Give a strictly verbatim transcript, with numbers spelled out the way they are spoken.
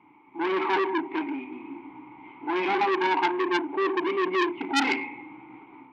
mooy xawfu tabii mooy ragal boo xam ne moom kooku dina ñëw ci ku ne